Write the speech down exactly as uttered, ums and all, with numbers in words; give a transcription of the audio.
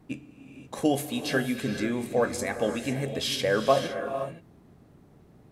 cool feature you can do. For example, we can hit the share button